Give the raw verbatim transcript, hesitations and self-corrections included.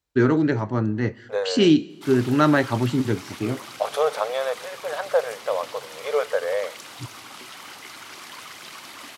여러 군데 가 봤는데 네네. 혹시 그 동남아에 가 보신 적 있으세요? 어 저는 작년에 필리핀 한 달을 있다 왔거든요 일 월 달에.